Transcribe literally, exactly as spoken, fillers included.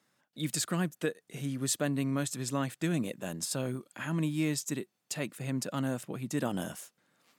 You've described that he was spending most of his life doing it then, so how many years did it take for him to unearth what he did unearth?